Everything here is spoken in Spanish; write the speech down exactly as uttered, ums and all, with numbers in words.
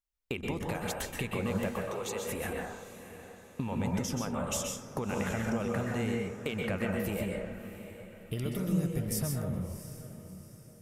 El podcast que conecta con tu esencia. Momentos Humanos, con Alejandro Alcalde en Cadena cien. El otro día pensando,